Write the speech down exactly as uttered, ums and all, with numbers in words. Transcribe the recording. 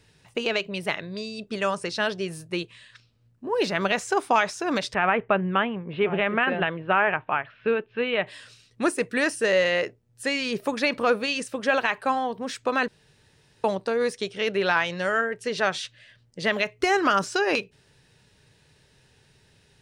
avec mes amis, puis là, on s'échange des idées. Moi, j'aimerais ça faire ça, mais je travaille pas de même. J'ai ouais, vraiment de la misère à faire ça, tu sais. Moi, c'est plus, euh, tu sais, il faut que j'improvise, il faut que je le raconte. Moi, je suis pas mal conteuse qui écrit des liners, tu sais, genre, j'aimerais tellement ça. Et...